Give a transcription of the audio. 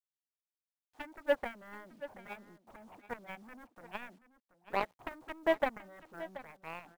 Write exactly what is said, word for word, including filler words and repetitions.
천국에서는 지난 이천십오 년 하나동안 약 천삼백여 명을 보험자가